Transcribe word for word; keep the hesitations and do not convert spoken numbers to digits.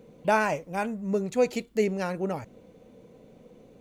ได้งั้นมึงช่วยคิดธีมงานกูหน่อย